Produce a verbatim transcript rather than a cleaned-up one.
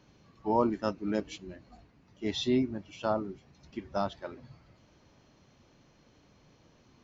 που όλοι θα δουλέψουνε και εσύ με τους άλλους, κυρ-δάσκαλε.